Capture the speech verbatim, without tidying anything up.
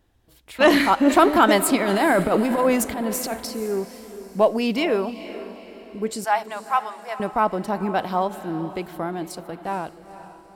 Trump, co- Trump comments here and there, but we've always kind of stuck to what we do, which is I have no problem. We have no problem talking about health and big pharma and stuff like that.